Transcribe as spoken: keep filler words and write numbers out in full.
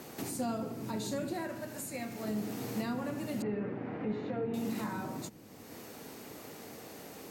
So I showed you how to put the sample in. Now what I'm going to do is show you how to